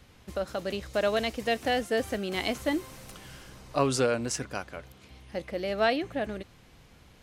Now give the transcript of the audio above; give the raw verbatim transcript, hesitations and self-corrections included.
په خبري خبرونه کې درته زه سمینا احسن او زه نصر کاکړ هرکلی وایو ګرانو